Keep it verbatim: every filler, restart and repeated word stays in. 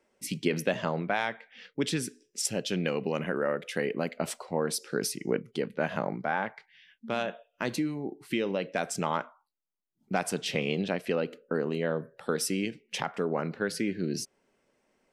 He gives the helm back, which is such a noble and heroic trait. Like, of course, Percy would give the helm back. But I do feel like that's not, that's a change. I feel like earlier Percy, chapter one Percy, who's